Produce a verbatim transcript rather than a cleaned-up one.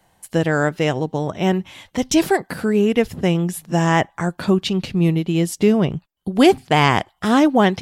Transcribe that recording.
that are available and the different creative things that our coaching community is doing. With that, I want